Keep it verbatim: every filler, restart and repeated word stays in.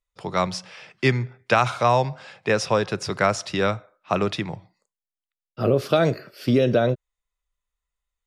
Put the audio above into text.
Programms im Dachraum. Der ist heute zu Gast hier. Hallo Timo. Hallo Frank, vielen Dank